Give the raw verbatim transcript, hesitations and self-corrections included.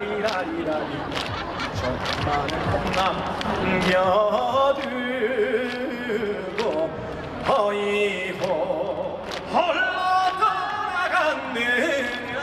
남겨두고 어이호 홀로